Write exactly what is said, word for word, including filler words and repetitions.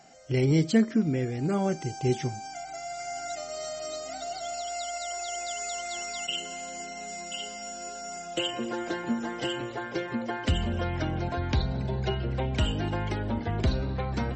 랭에 적규 매회 나와대 대중